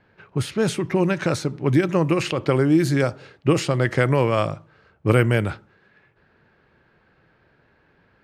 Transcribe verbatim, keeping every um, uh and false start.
Sve su to neka se, odjednom došla televizija, došla neka nova vremena.